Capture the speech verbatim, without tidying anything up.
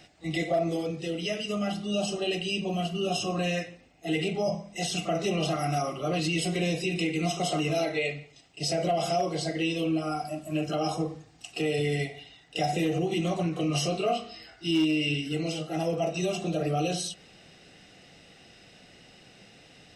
en que cuando en teoría ha habido más dudas sobre el equipo, más dudas sobre el equipo, esos partidos los ha ganado, ¿sabes? Y eso quiere decir que, que no es casualidad, que, que se ha trabajado, que se ha creído en, la, en, en el trabajo que, que hace Rubi, ¿no? con, con nosotros, y, y hemos ganado partidos contra rivales